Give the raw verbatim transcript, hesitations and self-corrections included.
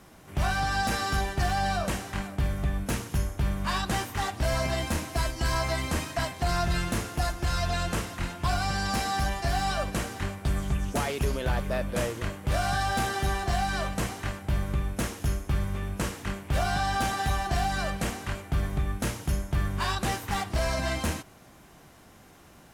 Why you do me like that, baby?